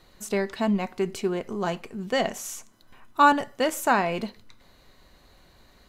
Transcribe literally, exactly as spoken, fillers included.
They're connected to it like this. On this side,